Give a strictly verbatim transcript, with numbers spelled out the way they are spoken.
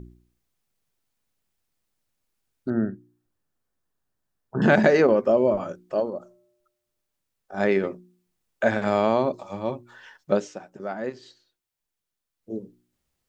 مم. ايوه طبعا طبعا. ايوه. اه اه. بس هتبقى عايش.